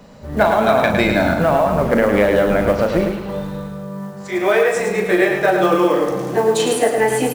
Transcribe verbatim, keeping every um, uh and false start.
No, en la Argentina. No, no creo que haya una cosa así. Si no eres indiferente al dolor,